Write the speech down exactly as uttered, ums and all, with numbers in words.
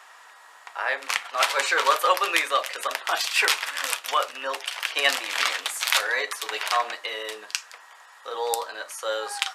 I'm not quite sure. Let's open these up, because I'm not sure what milk candy means. Alright, so they come in little, and it says